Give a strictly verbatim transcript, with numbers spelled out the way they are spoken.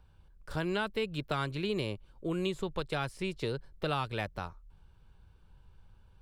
खन्ना ते गीतांजलि ने उन्नी सौ पचासी च तलाक लैता।